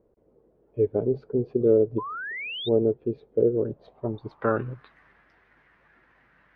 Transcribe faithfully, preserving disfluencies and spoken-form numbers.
Evans considered it one of his favorites from this period.